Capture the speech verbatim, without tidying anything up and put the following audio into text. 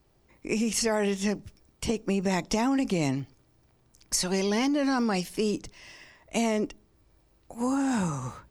he started to take me back down again. So I landed on my feet, and whoa,